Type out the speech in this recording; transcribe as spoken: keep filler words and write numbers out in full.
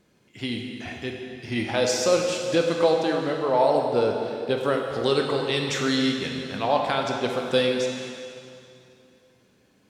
He it, he has such difficulty. Remember all of the different political intrigue and, and all kinds of different things.